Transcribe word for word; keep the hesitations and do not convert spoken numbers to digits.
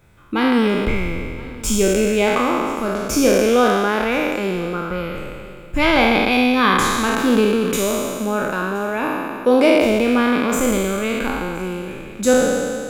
mang'iyo tiyo gi rieko kod tiyo gi lony mare e yo maber. Pele ne en ng'at ma kinde duto mor amora, onge kinde mane osenenore ka ong'ere.